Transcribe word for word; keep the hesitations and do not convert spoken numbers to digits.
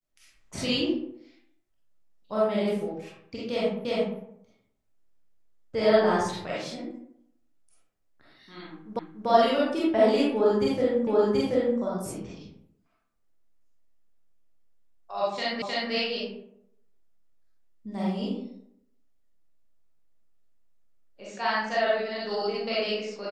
Three और मेरे four, ठीक है। तेरा लास्ट क्वेश्चन, बॉलीवुड की पहली बोलती फिल्म बोलती फिल्म कौन सी थी? ऑप्शन ऑप्शन देगी? नहीं। इसका आंसर अभी मैंने दो दिन पहले किसको